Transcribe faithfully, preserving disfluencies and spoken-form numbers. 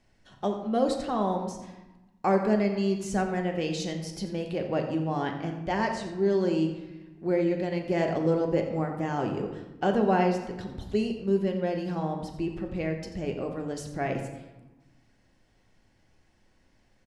Uh, most homes are going to need some renovations to make it what you want, and that's really where you're going to get a little bit more value. Otherwise, the complete move-in ready homes, be prepared to pay over list price.